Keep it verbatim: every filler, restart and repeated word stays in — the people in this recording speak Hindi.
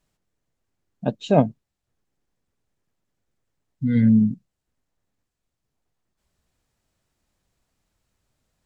अच्छा। हम्म।